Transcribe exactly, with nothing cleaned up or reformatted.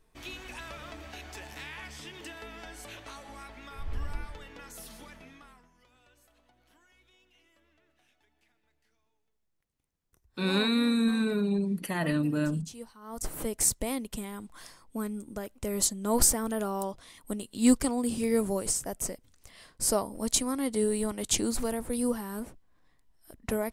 Hum, caramba. Teach you how to fix Bandicam when like there's no sound at all, when you can only hear your voice. That's it. So what you want to do, you want to choose whatever you have, direct